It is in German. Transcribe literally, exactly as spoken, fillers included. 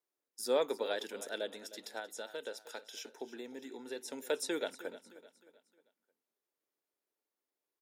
Sorge bereitet uns allerdings die Tatsache, dass praktische Probleme die Umsetzung verzögern könnten.